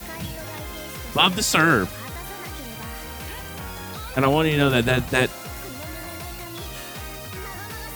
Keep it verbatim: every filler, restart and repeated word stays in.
Love the serve. And I want you to know that that that